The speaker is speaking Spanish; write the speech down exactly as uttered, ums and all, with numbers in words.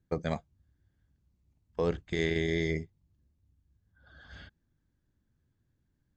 los demás. Porque